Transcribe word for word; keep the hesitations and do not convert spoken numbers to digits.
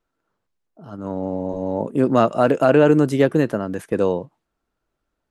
あのーよ、まあ、ある、あるあるの自虐ネタなんですけど、